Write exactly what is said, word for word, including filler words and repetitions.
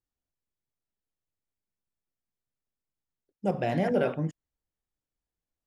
Va bene, allora